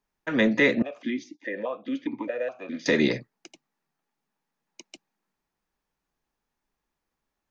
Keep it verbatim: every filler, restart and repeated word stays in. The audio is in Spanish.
Finalmente, Netflix firmó dos temporadas de la serie.